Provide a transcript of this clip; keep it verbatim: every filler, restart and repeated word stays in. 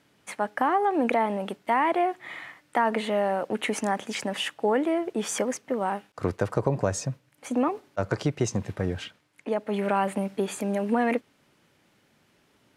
С вокалом, играю на гитаре, также учусь на отлично в школе и все успеваю. Круто. В каком классе? В седьмом. А какие песни ты поешь? Я пою разные песни. У меня в моем